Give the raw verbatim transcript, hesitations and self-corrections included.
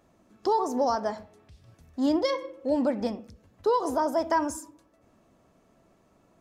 тоғыз болады. Енді он бірден тоғызды азайтамыз.